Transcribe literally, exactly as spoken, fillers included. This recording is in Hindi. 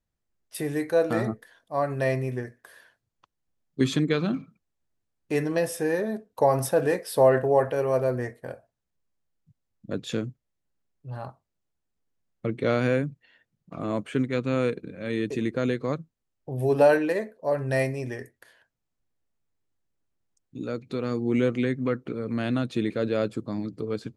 चिलिका हाँ हाँ। लेक और नैनी लेक। क्वेश्चन क्या था? इनमें से कौन सा लेक सॉल्ट वाटर वाला लेक है? अच्छा। हाँ। और क्या है? ऑप्शन क्या था? ये चिलिका लेक और वुलर लेक और नैनी लेक। लग तो रहा वुलर लेक, बट मैं ना चिलिका जा चुका हूँ तो वैसे